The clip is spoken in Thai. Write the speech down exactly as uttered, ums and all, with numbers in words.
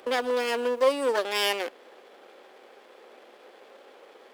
ทำงานมึงก็อยู่กับงานอ่ะ